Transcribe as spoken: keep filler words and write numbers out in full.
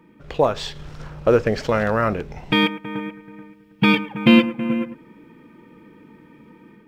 plus other things flying around it.